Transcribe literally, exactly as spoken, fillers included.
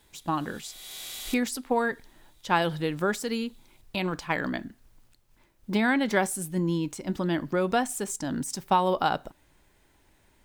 responders, peer support, childhood adversity, and retirement. Darren addresses the need to implement robust systems to follow up